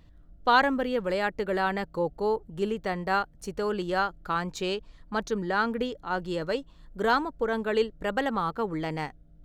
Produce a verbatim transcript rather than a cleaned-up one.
பாரம்பரிய விளையாட்டுகளான கோ-கோ, கில்லி-தண்டா, சிதோலியா, காஞ்சே மற்றும் லாங்டி ஆகியவை கிராமப்புறங்களில் பிரபலமாக உள்ளன.